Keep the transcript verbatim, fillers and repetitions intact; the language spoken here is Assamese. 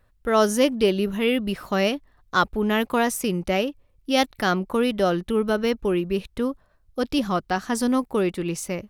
প্ৰজেক্ট ডেলিভাৰীৰ বিষয়ে আপোনাৰ কৰা চিন্তাই ইয়াত কাম কৰি দলটোৰ বাবে পৰিৱেশটো অতি হতাশাজনক কৰি তুলিছে।